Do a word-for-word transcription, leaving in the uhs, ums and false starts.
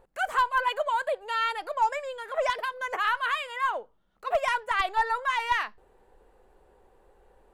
ก็ทำอะไรก็บอกติดงานอ่ะก็บอกไม่มีเงินก็พยายามทำเงินหามาให้ไงเล่าก็พยายามจ่ายเงินแล้วไงอ่ะ